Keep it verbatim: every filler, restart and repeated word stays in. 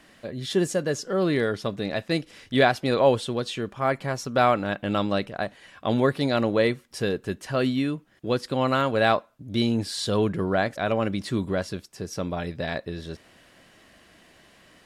You should have said this earlier or something. I think you asked me, like, oh, so what's your podcast about? And, I, and I'm like, I, I'm working on a way to, to tell you what's going on without being so direct. I don't want to be too aggressive to somebody that is just